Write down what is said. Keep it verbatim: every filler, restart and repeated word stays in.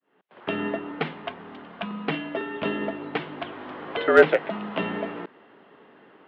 Terrific.